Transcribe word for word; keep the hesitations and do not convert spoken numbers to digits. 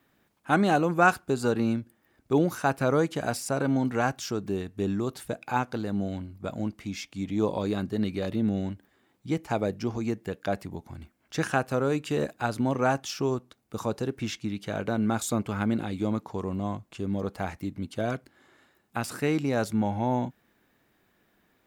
همین الان وقت بذاریم به اون خطرهایی که از سرمون رد شده به لطف عقلمون و اون پیشگیری و آینده نگریمون یه توجه و یه دقتی بکنیم. چه خطرهایی که از ما رد شد به خاطر پیشگیری کردن، مخصوصا تو همین ایام کرونا که ما رو تهدید میکرد. از خیلی از ماها